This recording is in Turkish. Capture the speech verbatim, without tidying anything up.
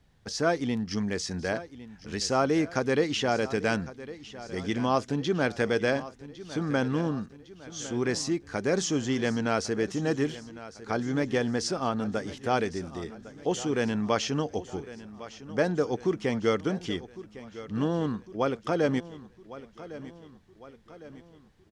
Mesail'in cümlesinde Risale-i Kader'e işaret eden ve yirmi altıncı mertebede Sümme Nun suresi kader sözüyle münasebeti nedir? Kalbime gelmesi anında ihtar edildi. O surenin başını oku. Ben de okurken gördüm ki Nun vel kalemi